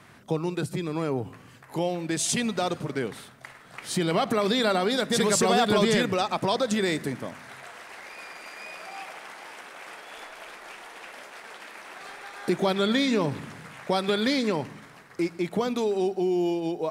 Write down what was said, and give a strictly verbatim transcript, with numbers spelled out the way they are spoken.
con un destino nuevo, com um destino dado por Deus. Se ele vai aplaudir a la vida, tem que aplaudir, aplaudir bien. Aplauda direito, então. E quando o niño, quando o niño, e, e quando o, o, o